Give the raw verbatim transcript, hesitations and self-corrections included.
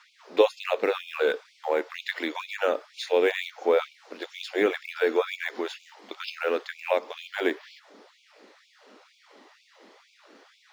dosta napredovale ovaj proteklih godina. Sloveniji koja protiv kojih smo igrali prije dve godine, koje smo da kažem relativno lako dobili.